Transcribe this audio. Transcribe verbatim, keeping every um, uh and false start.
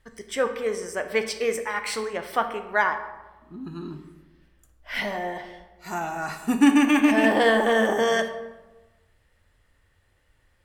But the joke is, is that Vitch is actually a fucking rat. Mm-hmm. uh.